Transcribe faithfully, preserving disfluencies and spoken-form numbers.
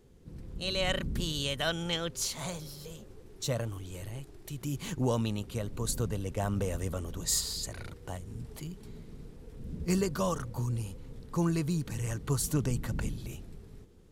E le arpie, donne uccelli. C'erano gli erettidi, uomini che al posto delle gambe avevano due serpenti. E le gorgoni, con le vipere al posto dei capelli.